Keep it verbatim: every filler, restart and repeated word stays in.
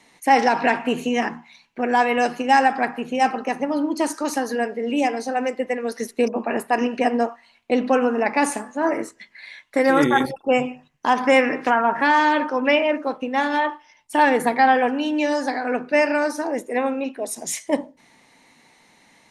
¿sabes? La practicidad, por la velocidad, la practicidad, porque hacemos muchas cosas durante el día, no solamente tenemos que tiempo para estar limpiando el polvo de la casa, ¿sabes? Tenemos sí. que hacer, trabajar, comer, cocinar, ¿sabes? Sacar a los niños, sacar a los perros, ¿sabes? Tenemos mil cosas.